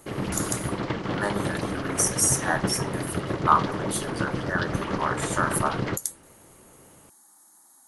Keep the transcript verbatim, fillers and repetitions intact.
Many of the races had significant populations of heritage or serfa.